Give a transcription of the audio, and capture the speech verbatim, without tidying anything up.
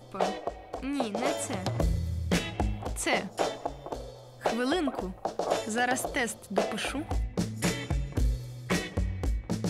П. Ні, не це. Це. Хвилинку. Зараз тест допишу.